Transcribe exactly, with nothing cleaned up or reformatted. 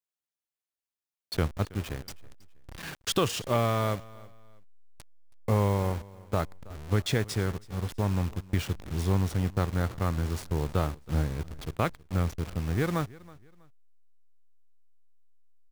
Все, отключается. Что ж, а, а, так, в чате Руслан нам тут пишет: зона санитарной охраны ЗСО. Да, это все так, да, совершенно верно.